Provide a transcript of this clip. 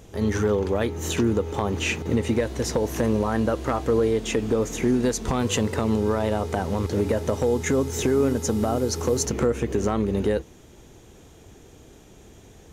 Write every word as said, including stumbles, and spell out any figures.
and drill right through the punch. And if you got this whole thing lined up properly, it should go through this punch and come right out that one. So we got the hole drilled through, and it's about as close to perfect as I'm gonna get.